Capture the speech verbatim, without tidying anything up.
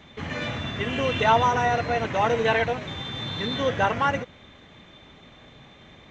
హిందూ దేవాలయాలపైన దాడులు జరగడం, హిందూ ధర్మానికి